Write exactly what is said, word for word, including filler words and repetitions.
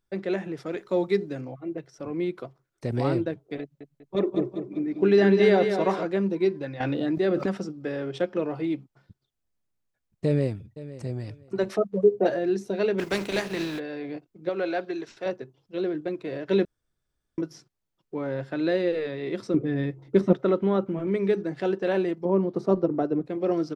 البنك الاهلي فريق قوي جدا، وعندك سيراميكا، تمام. وعندك فاركو. كل دي انديه بصراحه جامده جدا، يعني انديه بتنافس ب- بشكل رهيب. تمام تمام عندك فاركو لسه لسه غلب البنك الاهلي ال- الجوله اللي قبل اللي فاتت، غلب البنك، غلب بيراميدز، وخلاه يخسر يخسر ثلاث نقط مهمين جدا، خلت الاهلي يبقى هو المتصدر بعد ما كان بيراميدز